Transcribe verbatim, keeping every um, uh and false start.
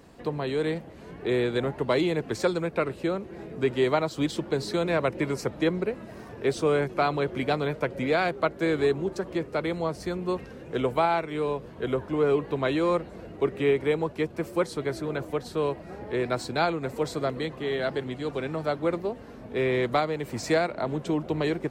Los mayores eh, de nuestro país, en especial de nuestra región, de que van a subir sus pensiones a partir de septiembre. Eso estábamos explicando en esta actividad, es parte de muchas que estaremos haciendo en los barrios, en los clubes de adulto mayor, porque creemos que este esfuerzo, que ha sido un esfuerzo eh, nacional, un esfuerzo también que ha permitido ponernos de acuerdo, eh, va a beneficiar a muchos adultos mayores que